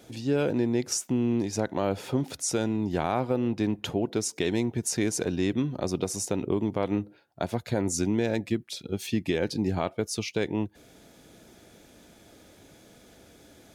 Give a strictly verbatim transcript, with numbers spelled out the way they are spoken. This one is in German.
wir in den nächsten, ich sag mal, fünfzehn Jahren den Tod des Gaming-P Cs erleben? Also, dass es dann irgendwann einfach keinen Sinn mehr ergibt, viel Geld in die Hardware zu stecken?